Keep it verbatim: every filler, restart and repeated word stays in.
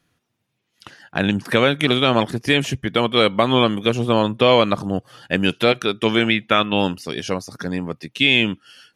אני מתכוון כאילו, אתה יודע, מלחיצים שפתאום, אתה יודע, באנו למפגש הזה, אמרנו, טוב, אנחנו, הם יותר טובים מאיתנו, יש שם שחקנים ותיקים,